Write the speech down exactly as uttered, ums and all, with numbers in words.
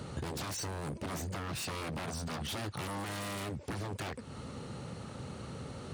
Tymczasem prezentował się bardzo dobrze, ale powiem tak,